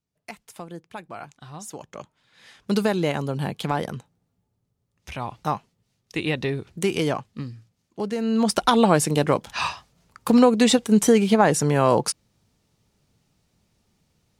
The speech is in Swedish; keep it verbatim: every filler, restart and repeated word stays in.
ett favoritplagg bara. Aha. Svårt då. Men då väljer jag ändå den här kavajen. Bra. Ja. Det är du. Det är jag. Mm. Och den måste alla ha i sin garderob. Kommer du ihåg, du köpte en tigerkavaj som jag också...